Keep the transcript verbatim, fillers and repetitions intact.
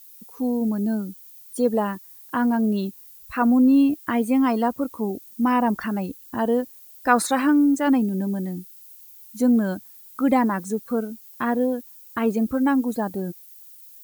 दुखु मोनो जेब्ला आं आंनि फामुनि आइजें आइलाफोरखौ माराम खानाय आरो गावस्राहां जानाय नुनो मोनो। जोंनो गोदान आगजुफोर आरो आइजेंफोर नांगौ जादों।